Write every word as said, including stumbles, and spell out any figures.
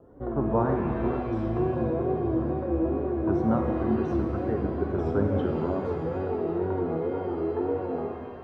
Providing has not been reciprocated with the stranger lost.